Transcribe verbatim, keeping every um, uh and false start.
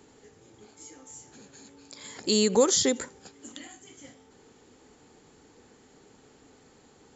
и егор шип